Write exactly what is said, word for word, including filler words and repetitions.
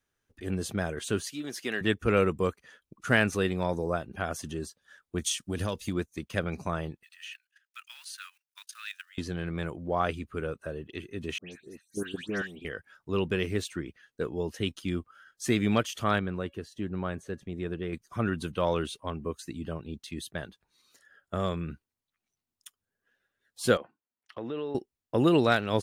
in this matter. So Stephen Skinner did put out a book translating all the Latin passages, which would help you with the Kevin Kline edition. But also, I'll tell you the reason in a minute why he put out that ed- edition. There's a journey here, a little bit of history that will take you, save you much time, and like a student of mine said to me the other day, hundreds of dollars on books that you don't need to spend. Um, so a little, a little Latin also